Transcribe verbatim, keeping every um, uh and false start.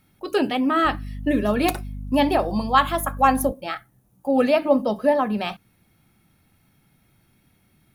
กูตื่นเต้นมากหรือเราเรียกงั้นเดี๋ยวมึงว่าถ้าสักวันศุกร์เนี้ยกูเรียกรวมตัวเพื่อนเราดีไหม